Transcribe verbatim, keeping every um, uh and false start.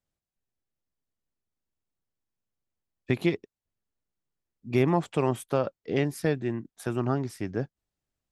Peki Game of Thrones'ta en sevdiğin sezon hangisiydi?